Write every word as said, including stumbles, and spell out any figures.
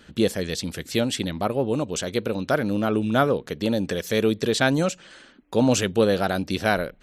limpieza y desinfección. Sin embargo, bueno, pues hay que preguntar en un alumnado que tiene entre cero y tres años, ¿cómo se puede garantizar